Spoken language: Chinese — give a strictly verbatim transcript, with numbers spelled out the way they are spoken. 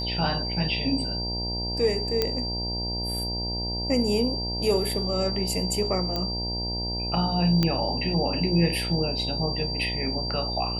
穿穿裙子。对对。那您有什么旅行计划吗？呃，有，就是我六月初的时候就会去温哥华。